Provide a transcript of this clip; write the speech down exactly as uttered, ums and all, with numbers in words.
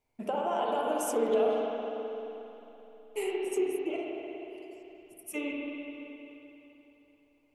Dada al lado suyo. Sí, sí, sí.